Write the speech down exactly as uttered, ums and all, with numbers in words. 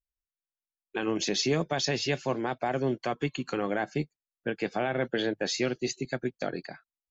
L'Anunciació passa així a formar part d'un tòpic iconogràfic pel que fa a la representació artística pictòrica.